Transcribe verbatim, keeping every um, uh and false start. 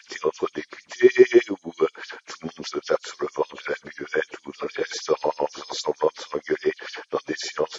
petit entre députés où euh, tout le monde se tape sur le ventre de la buvette ou dans les restaurants en faisant semblant de s'engueuler dans des silences